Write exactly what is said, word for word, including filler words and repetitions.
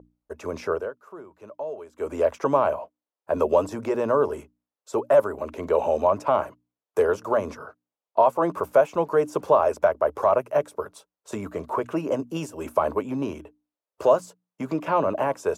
to ensure their crew can always go the extra mile, and the ones who get in early so everyone can go home on time. There's Grainger, offering professional-grade supplies backed by product experts so you can quickly and easily find what you need. Plus, you can count on access